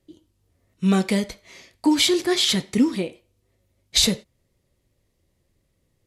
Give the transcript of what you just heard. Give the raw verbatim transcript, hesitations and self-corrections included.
मगध कौशल का शत्रु है। शत्रु